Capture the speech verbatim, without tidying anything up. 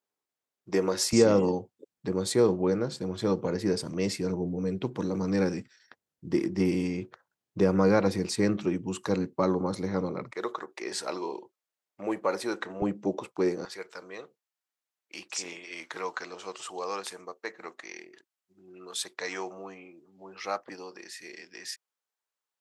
Sí, demasiado, demasiado buenas, demasiado parecidas a Messi en algún momento por la manera de, de, de, de amagar hacia el centro y buscar el palo más lejano al arquero. Creo que es algo muy parecido que muy pocos pueden hacer también y sí, que creo que los otros jugadores, Mbappé, creo que no se cayó muy, muy rápido de ese, de ese